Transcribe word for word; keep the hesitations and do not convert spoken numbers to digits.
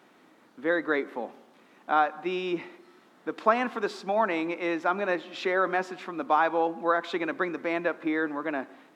Very grateful. Uh, the the plan for this morning is I'm going to share a message from the Bible. We're actually going to bring the band up here, and we're going to